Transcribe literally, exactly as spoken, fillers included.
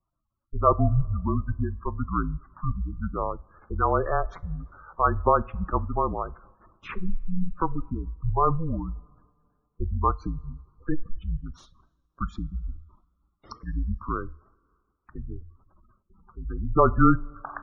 And I believe you rose again from the grave, proving that you're God. And now I ask you, I invite you to come into my life, change me from within, be my Lord, and be my Savior. Thank you, Jesus, for saving me. In your name we pray. Amen. Amen. You God good?